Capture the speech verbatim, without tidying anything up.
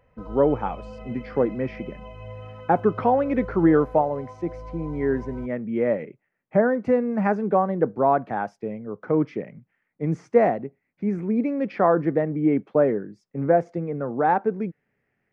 grow house in Detroit, Michigan. After calling it a career following sixteen years in the N B A, Harrington hasn't gone into broadcasting or coaching. Instead, he's leading the charge of N B A players, investing in the rapidly